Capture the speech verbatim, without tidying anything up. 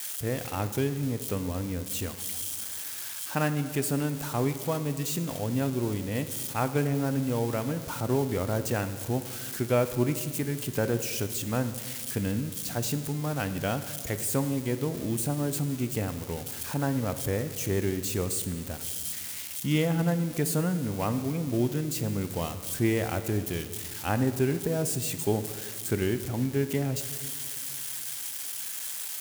악을 행했던 왕이었지요. 하나님께서는 다윗과 맺으신 언약으로 인해 악을 행하는 여호람을 바로 멸하지 않고 그가 돌이키기를 기다려 주셨지만 그는 자신뿐만 아니라 백성에게도 우상을 섬기게 함으로 하나님 앞에 죄를 지었습니다. 이에 하나님께서는 왕궁의 모든 재물과 그의 아들들, 아내들을 빼앗으시고 그를 병들게 하시